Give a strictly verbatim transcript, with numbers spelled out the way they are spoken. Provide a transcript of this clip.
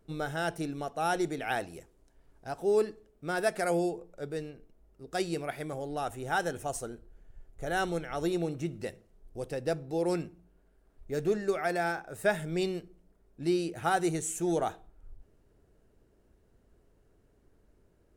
أمهات المطالب العالية. أقول ما ذكره ابن القيم رحمه الله في هذا الفصل كلام عظيم جدا وتدبر يدل على فهم لهذه السورة